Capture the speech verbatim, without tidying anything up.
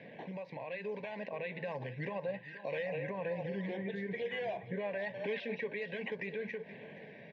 Basma, araya doğru devam et, arayı bir daha al. Yürü araya, araya, yürü araya, yürü yürü yürü yürü. Yürü araya. Dön şimdi köprüye, dön köprüye, dön köprüye.